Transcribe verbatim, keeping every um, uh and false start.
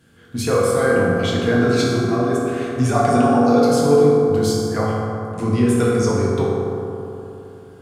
Dus ja, dat sta je dan. Als je een klein lettertje zo naleest. Die zaken zijn allemaal uitgesloten. Dus ja, voor die instellingen zal je toch